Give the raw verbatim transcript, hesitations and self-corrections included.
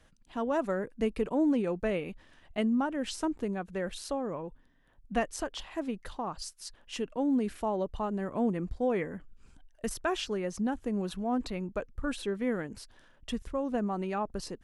However, they could only obey, and mutter something of their sorrow, that such heavy costs should only fall upon their own employer, especially as nothing was wanting but perseverance to throw them on the opposite